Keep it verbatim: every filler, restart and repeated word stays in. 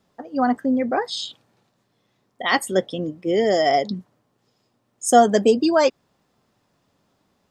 You want to clean your brush? That's looking good. So the baby wipe